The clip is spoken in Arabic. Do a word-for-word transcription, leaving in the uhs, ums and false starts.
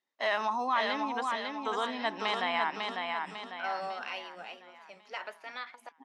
آآ ما هو آآ ما علّمني هو بس علّمني بس تظلّي ندمانة تظلّي يعني. ندمانة يعني. آه، أيوه، أيوه فهمت. لأ بس أنا حاسة